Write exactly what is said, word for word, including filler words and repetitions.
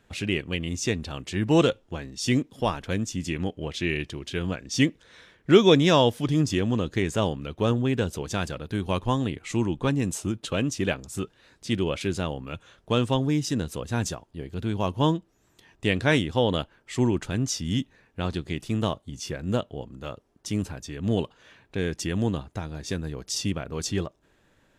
十点为您现场直播的晚星话传奇节目，我是主持人晚星。如果您要复听节目呢，可以在我们的官微的左下角的对话框里输入关键词传奇两个字，记住啊，是在我们官方微信的左下角有一个对话框，点开以后呢，输入传奇，然后就可以听到以前的我们的精彩节目了。这节目呢大概现在有七百多期了。